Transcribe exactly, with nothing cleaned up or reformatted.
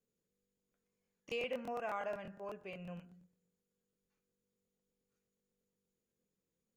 தேடுமோர் ஆடவன்போல் பெண்ணும்